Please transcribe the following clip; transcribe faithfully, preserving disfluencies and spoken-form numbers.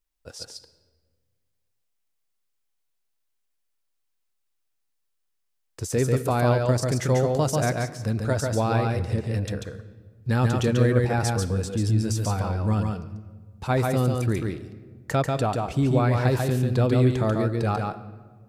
list. To save the file, press Control plus X, then press Y and hit Enter. Now to generate a password list using this file, run Python three cup dot py dash w target dot